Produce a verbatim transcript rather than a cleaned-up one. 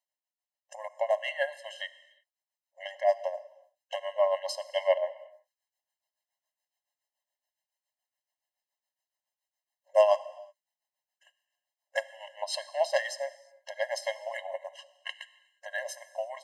Pero para mí eso sí, me encanta tener la adolescencia, en verdad. No, no sé cómo se dice, tenés que ser muy bueno, tenés que ser pobre.